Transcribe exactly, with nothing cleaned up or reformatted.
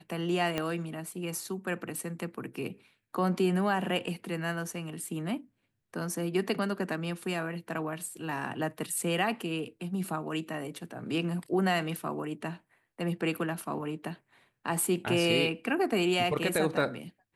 hasta el día de hoy, mira, sigue súper presente porque continúa reestrenándose en el cine. Entonces, yo te cuento que también fui a ver Star Wars la, la tercera, que es mi favorita, de hecho, también es una de mis favoritas, de mis películas favoritas. Así Ah, que sí. creo que te ¿Y diría por que qué te esa gusta? también.